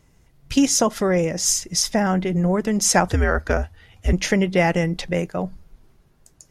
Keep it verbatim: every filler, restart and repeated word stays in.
P. sulphureus is found in northern South America and Trinidad and Tobago.